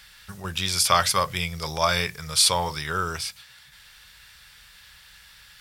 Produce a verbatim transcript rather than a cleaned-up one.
where Jesus talks about being the light and the salt of the earth.